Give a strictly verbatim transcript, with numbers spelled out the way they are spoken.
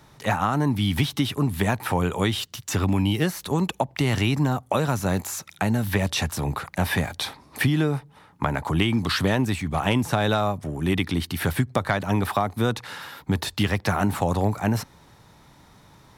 erahnen, wie wichtig und wertvoll euch die Zeremonie ist und ob der Redner eurerseits eine Wertschätzung erfährt. Viele meiner Kollegen beschweren sich über Einzeiler, wo lediglich die Verfügbarkeit angefragt wird, mit direkter Anforderung eines